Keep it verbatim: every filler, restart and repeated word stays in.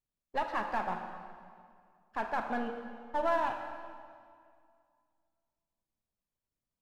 แล้วขากลับอ่ะขากลับมันเพราะว่า